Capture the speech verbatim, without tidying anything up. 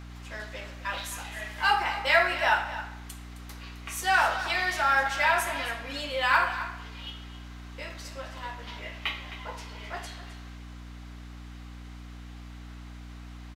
chirping outside. Okay, there we go. So here's our joust. I'm going to read it out. Oops, what happened here? What? What?